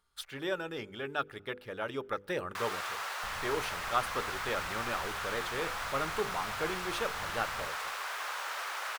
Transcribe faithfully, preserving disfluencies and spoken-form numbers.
Australian અને ઇંગ્લેન્ડના cricket ખેલાડીઓ પ્રત્યે અણગમો છે. તેઓ શંકાસ્પદ રીતે અન્યોને આઉટ કરે છે, પરંતુ માંકડિંગ વિશે ફરિયાદ કરે છે.